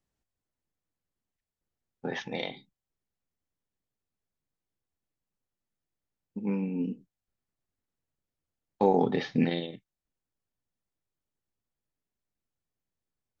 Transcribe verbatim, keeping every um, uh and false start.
そうですね。うん。そうですね。